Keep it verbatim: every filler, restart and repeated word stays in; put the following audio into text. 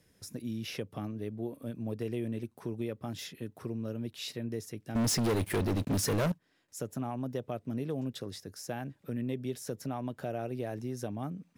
aslında iyi iş yapan ve bu modele yönelik kurgu yapan kurumların ve kişilerin desteklenmesi gerekiyor dedik mesela. Satın alma departmanıyla onu çalıştık. Sen önüne bir satın alma kararı geldiği zaman